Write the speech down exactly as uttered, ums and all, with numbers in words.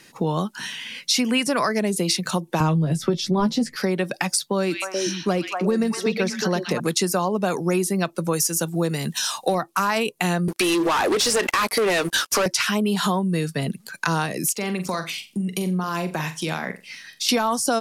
Cool. She leads an organization called Boundless, which launches creative exploits like, like Women Speakers Collective, which is all about raising up the voices of women, or I M B Y, which is an acronym for a tiny home movement, uh, standing for in my backyard. She also